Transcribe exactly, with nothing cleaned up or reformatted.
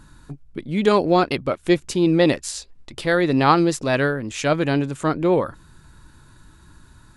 But you don't want it but fifteen minutes to carry the anonymous letter and shove it under the front door.